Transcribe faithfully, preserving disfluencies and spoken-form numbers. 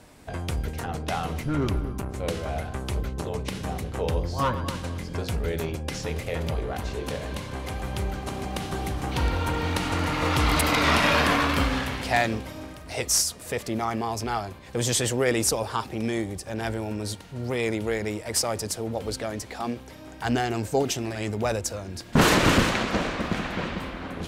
uh, the countdown Two. for, uh, for launching down the course. One. So it doesn't really sink in what you're actually doing. Ken hits fifty-nine miles an hour. It was just this really sort of happy mood, and everyone was really, really excited to what was going to come. And then unfortunately the weather turned. It was